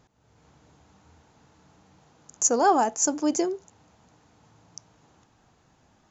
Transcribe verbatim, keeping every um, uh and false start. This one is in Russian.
целоваться будем